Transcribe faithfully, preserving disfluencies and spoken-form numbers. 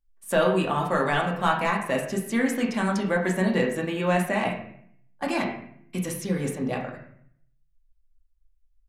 So we offer around-the-clock access to seriously talented representatives in the U S A. Again, it's a serious endeavor.